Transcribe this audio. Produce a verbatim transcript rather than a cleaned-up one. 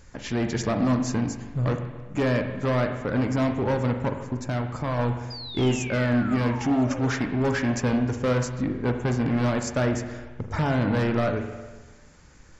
actually just like nonsense. Right. I get like for an example of an apocryphal tale, Carl, is um, you know George Washington, the first uh, president of the United States. Apparently, like